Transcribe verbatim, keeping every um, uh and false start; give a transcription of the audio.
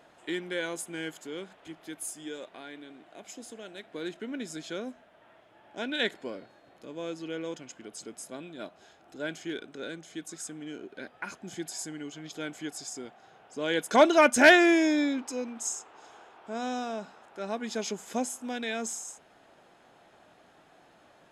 in der ersten Hälfte. Gibt jetzt hier einen Abschluss oder einen Eckball? Ich bin mir nicht sicher. Einen Eckball. Da war also der Lautern-Spieler zuletzt dran. Ja, dreiundvierzigste Minute, äh, achtundvierzigste Minute, nicht dreiundvierzigste So, jetzt Konrad Held! Und ah, da habe ich ja schon fast meine erste...